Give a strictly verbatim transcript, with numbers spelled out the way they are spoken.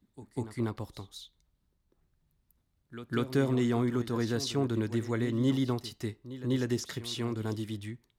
aucune importance. L'auteur n'ayant eu l'autorisation de ne dévoiler ni l'identité, ni la description de l'individu,